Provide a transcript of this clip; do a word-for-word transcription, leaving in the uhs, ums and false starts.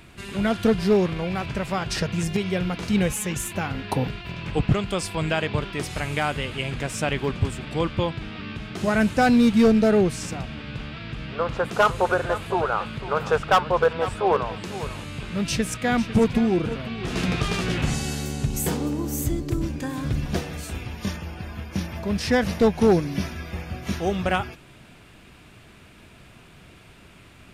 Un altro giorno, un'altra faccia, ti svegli al mattino e sei stanco. O pronto a sfondare porte sprangate e a incassare colpo su colpo? quaranta anni di Onda Rossa. Non c'è scampo per nessuna, non c'è scampo per nessuno. Non c'è scampo tour. Mi sono seduta. Concerto con Ombra